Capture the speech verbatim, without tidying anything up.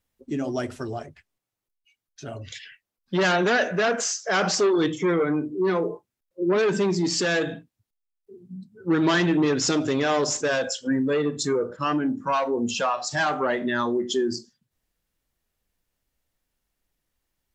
you know, like for like. So. Yeah, that that's absolutely true. And, you know, one of the things you said reminded me of something else that's related to a common problem shops have right now, which is